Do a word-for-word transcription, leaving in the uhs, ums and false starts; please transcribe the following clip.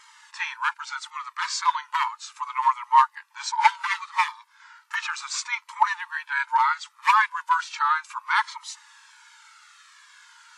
represents one of the best-selling boats for the northern market. This all-welded hull features a steep twenty degree dead rise, wide reverse chines for maximum